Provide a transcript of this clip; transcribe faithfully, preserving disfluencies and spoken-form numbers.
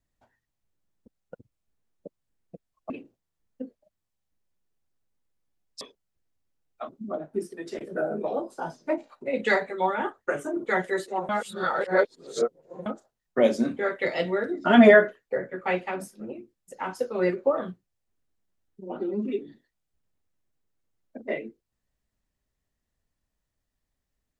Who's going to take the roll? Okay. Okay. Director Mora, present. Director Smallhart, present. Director Edward, I'm here. Director Kwiatkowski is absent, but we have a quorum. Okay.